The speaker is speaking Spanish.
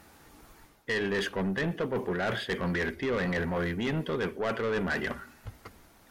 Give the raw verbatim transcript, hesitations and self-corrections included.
El descontento popular se convirtió en el Movimiento del cuatro de mayo.